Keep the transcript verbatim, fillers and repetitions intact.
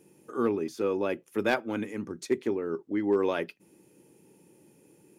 early. So like for that one in particular, we were like,